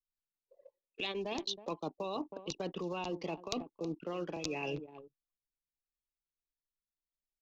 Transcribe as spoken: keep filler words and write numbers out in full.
Flandes, a poc a poc, es va trobar altre cop control reial.